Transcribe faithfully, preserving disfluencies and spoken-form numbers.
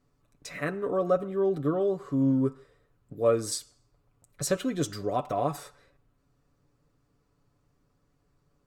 ten or eleven year old girl who was essentially just dropped off